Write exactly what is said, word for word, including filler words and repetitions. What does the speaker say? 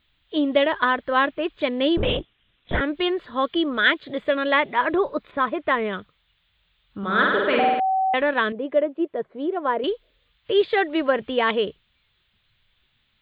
ईंदड़ आर्तवार ते चेन्नई में चैंपियंस हॉकी मैच ॾिसण लाइ ॾाढो उत्साहित आहियां। मां त पंहिंजड़ रांदीगर जी तस्वीर वारी टी-शर्ट बि वरिती आहे।